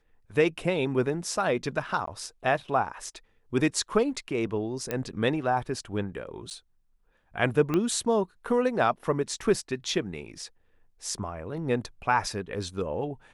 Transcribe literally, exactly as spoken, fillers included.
They came within sight of the house at last, with its quaint gables and many-latticed windows, and the blue smoke curling up from its twisted chimneys, smiling and placid as though,